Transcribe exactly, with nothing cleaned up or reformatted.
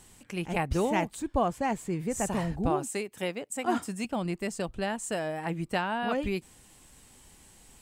Les cadeaux. Ça a-tu passé assez vite à ça ton goût? Ça a passé très vite. C'est quand ah. tu dis qu'on était sur place euh, à huit heures, oui. puis